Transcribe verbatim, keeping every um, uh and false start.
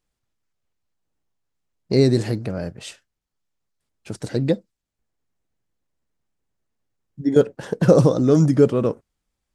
هي دي الحجة بقى يا باشا. شفت الحجة؟ دي جر قال لهم دي جرارات.